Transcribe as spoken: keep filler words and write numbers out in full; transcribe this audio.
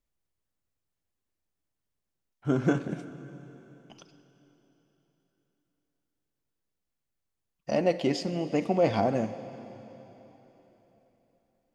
É, né? Que esse não tem como errar, né?